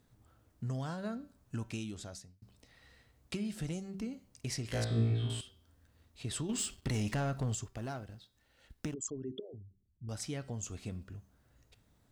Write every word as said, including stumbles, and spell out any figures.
No hagan lo que ellos hacen. Qué diferente es el caso de Jesús. Jesús predicaba con sus palabras, pero sobre todo lo hacía con su ejemplo.